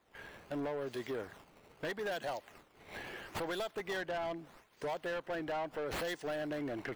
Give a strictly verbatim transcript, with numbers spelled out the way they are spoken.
and lowered the gear. Maybe that helped. So we left the gear down, brought the airplane down for a safe landing, and